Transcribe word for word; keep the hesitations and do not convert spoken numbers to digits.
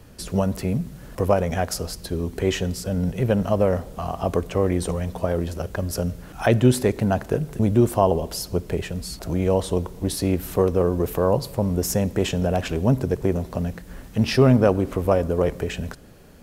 It's one team providing access to patients and even other uh, opportunities or inquiries that comes in. I do stay connected. We do follow-ups with patients. We also receive further referrals from the same patient that actually went to the Cleveland Clinic, ensuring that we provide the right patient experience.